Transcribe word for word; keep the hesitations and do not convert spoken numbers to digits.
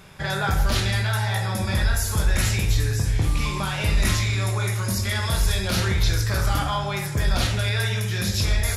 A lot from Nana, had no manners for the teachers. Keep my energy away from scammers and the breachers, cause I always been a player, you just chanted.